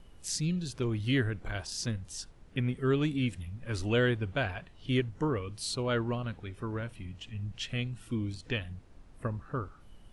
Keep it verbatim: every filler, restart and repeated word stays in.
It seemed as though a year had passed since, in the early evening, as Larry the Bat, he had burrowed so ironically for refuge in Chang Fu's den from her.